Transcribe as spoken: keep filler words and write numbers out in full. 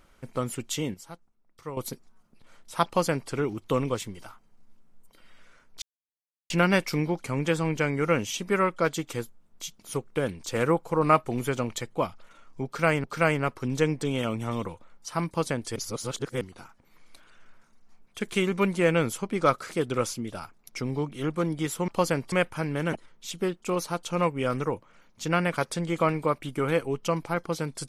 했던 수치인 사 퍼센트를 웃도는 것입니다. 지난해 중국 경제성장률은 십일월까지 계속된 제로 코로나 봉쇄 정책과 우크라이나, 우크라이나 분쟁 등의 영향으로 삼 퍼센트에서 시작됩니다. 특히 일 분기에는 소비가 크게 늘었습니다. 중국 일 분기 소 퍼센트의 판매는 십일조 사천억 위안으로 지난해 같은 기간과 비교해 오 점 팔 퍼센트